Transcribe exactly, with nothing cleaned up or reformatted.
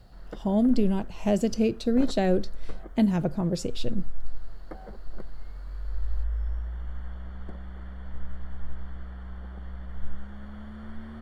home, do not hesitate to reach out and have a conversation.